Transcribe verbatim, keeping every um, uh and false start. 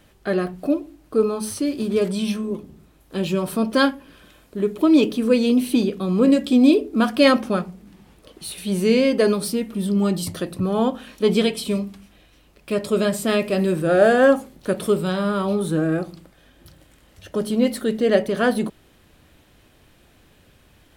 à la con commencé il y a dix jours. Un jeu enfantin. Le premier qui voyait une fille en monokini marquait un point. Il suffisait d'annoncer plus ou moins discrètement la direction. quatre-vingt-cinq à neuf heures, quatre-vingts à onze heures. Je continuais de scruter la terrasse du